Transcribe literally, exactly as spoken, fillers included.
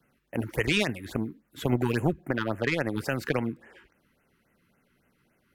en förening som, som går ihop med en annan förening och sen ska de